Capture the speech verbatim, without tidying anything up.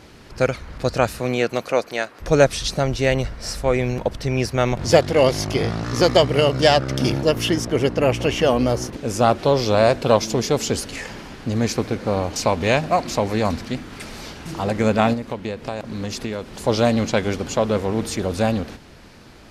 Doktor potrafił niejednokrotnie polepszyć nam dzień swoim optymizmem. Za troskie, za dobre obiadki, za wszystko, że troszczy się o nas. Za to, że troszczą się o wszystkich. Nie myślą tylko o sobie, no, są wyjątki, ale generalnie kobieta myśli o tworzeniu czegoś do przodu, ewolucji, rodzeniu.